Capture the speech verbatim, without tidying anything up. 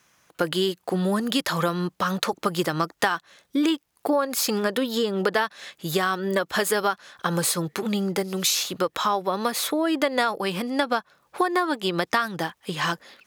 ꯄꯒꯤ ꯀꯨꯝꯑꯣꯟꯒꯤ ꯊꯧꯔꯝ ꯄꯥꯡꯊꯣꯛꯄꯒꯤꯗꯃꯛꯇ ꯂꯤꯛ ꯀꯣꯟꯁꯤꯡ ꯑꯗꯨ ꯌꯦꯡꯕꯗ ꯌꯥꯝꯅ ꯐꯖꯕ ꯑꯃꯁꯨꯡ ꯄꯨꯛꯅꯤꯡꯗ ꯅꯨꯡꯁꯤꯕ ꯐꯥꯎꯕ ꯑꯃ ꯁꯣꯏꯗꯅ ꯑꯣꯏꯍꯟꯅꯕ ꯍꯣꯠꯅꯕꯒꯤ ꯃꯇꯥꯡꯗ ꯑꯩꯍꯥꯛ